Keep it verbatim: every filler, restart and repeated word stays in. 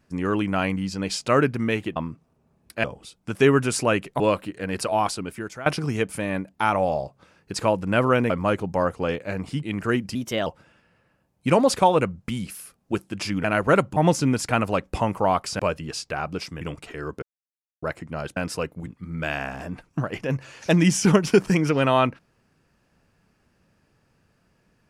in the early nineties, and they started to make it um, that they were just like, look, and it's awesome. If you're a Tragically Hip fan at all, it's called The Never Ending by Michael Barclay, and he, in great detail, you'd almost call it a beef with the Judas. And I read it almost in this kind of like punk rock sense by the establishment. You don't care about recognized bands like we, man, right? And and these sorts of things that went on.